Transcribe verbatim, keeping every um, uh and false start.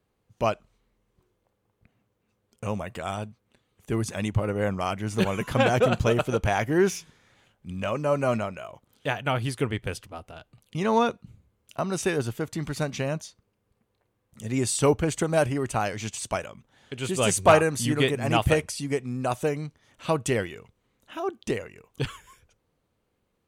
But, oh my God, if there was any part of Aaron Rodgers that wanted to come back and play for the Packers, no, no, no, no, no. Yeah, no, he's going to be pissed about that. You know what? I'm going to say there's a fifteen percent chance that he is so pissed from that he retires just to spite him. Just, just like, to spite no, him so you, you don't get, get any nothing. picks. You get nothing. How dare you? How dare you?